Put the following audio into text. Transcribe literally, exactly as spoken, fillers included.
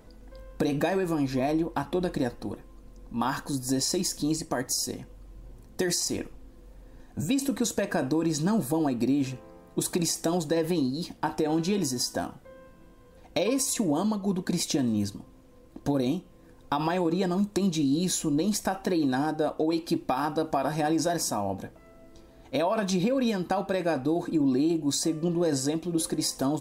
Pregai o evangelho a toda criatura. Marcos dezesseis, quinze, parte C. Terceiro, visto que os pecadores não vão à igreja, os cristãos devem ir até onde eles estão. É esse o âmago do cristianismo. Porém, a maioria não entende isso nem está treinada ou equipada para realizar essa obra. É hora de reorientar o pregador e o leigo segundo o exemplo dos cristãos